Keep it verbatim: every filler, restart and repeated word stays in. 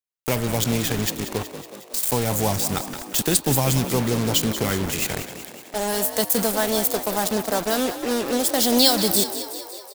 sprawy ważniejsze niż tylko swoja własna. Czy to jest poważny problem w naszym kraju dzisiaj? Zdecydowanie jest to poważny problem. Myślę, że nie od dziś.